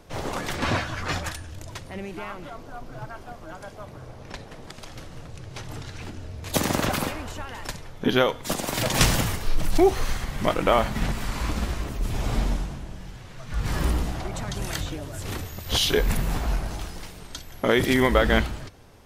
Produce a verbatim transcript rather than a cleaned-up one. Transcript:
Enemy down. Getting shot at. He's out. Whew. About to die. Recharging my shields. Shit. Oh, he, he went back in.